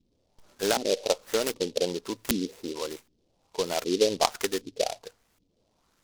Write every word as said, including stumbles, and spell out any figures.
L'area attrazioni comprende tutti gli scivoli, con arrivo in vasche dedicate.